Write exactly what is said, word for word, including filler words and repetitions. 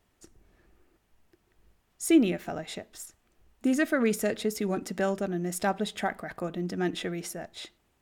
Senior fellowships. These are for researchers who want to build on an established track record in dementia research.